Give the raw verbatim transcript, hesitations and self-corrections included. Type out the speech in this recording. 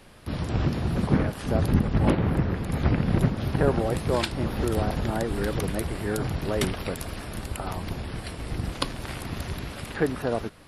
We have stuff. Well, terrible ice storm came through last night. We were able to make it here late, but um, couldn't set up a